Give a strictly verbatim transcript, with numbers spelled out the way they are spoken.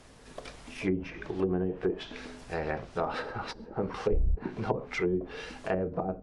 huge lumen outputs. Uh, that's simply not true, uh, but